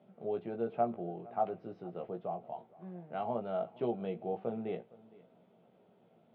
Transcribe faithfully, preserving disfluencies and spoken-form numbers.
我觉得川普他的支持者会抓狂，嗯，然后呢就美国分裂，